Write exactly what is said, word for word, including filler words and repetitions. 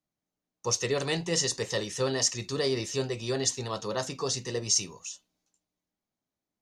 Posteriormente se especializó en la escritura y edición de guiones cinematográficos y televisivos.